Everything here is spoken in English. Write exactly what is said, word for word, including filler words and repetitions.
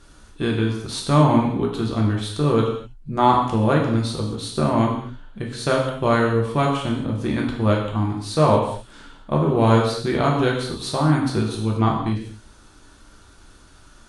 It is the stone which is understood, not the likeness of the stone, except by a reflection of the intellect on itself. Otherwise, the objects of sciences would not be